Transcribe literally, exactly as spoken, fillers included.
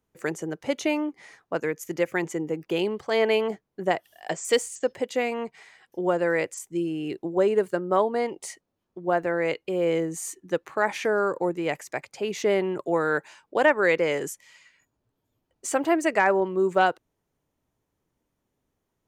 difference in the pitching, whether it's the difference in the game planning that assists the pitching, whether it's the weight of the moment, whether it is the pressure or the expectation or whatever it is. Sometimes a guy will move up